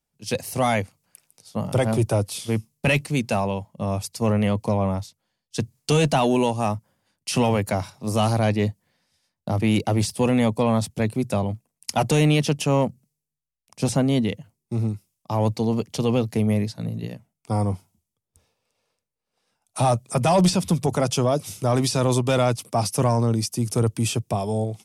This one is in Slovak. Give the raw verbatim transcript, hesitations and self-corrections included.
že thrive. Prekvitať. Aby prekvitalo stvorenie okolo nás. Že to je tá úloha človeka v záhrade, aby, aby stvorenie okolo nás prekvitalo. A to je niečo, čo, čo sa nedieje. Mm-hmm. Alebo to, čo do veľkej miery sa nedieje. Áno. A, a dalo by sa v tom pokračovať, dali by sa rozoberať pastorálne listy, ktoré píše Pavol,